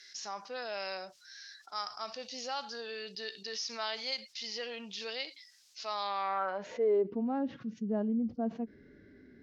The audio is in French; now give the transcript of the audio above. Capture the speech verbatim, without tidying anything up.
C'est un peu, euh, un, un peu bizarre de, de, de se marier et puis dire une durée. Enfin, c'est, pour moi, je considère limite pas ça